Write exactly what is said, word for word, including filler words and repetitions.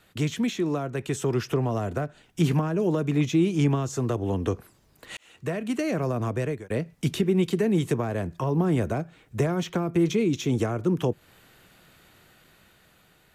geçmiş yıllardaki soruşturmalarda ihmali olabileceği imasında bulundu. Dergide yer alan habere göre iki bin ikiden itibaren Almanya'da D H K P C için yardım top